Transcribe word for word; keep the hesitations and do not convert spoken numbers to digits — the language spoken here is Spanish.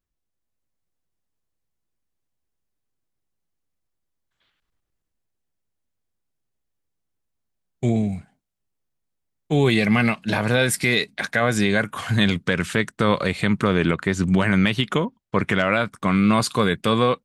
Uh, Uy, hermano, la verdad es que acabas de llegar con el perfecto ejemplo de lo que es bueno en México, porque la verdad conozco de todo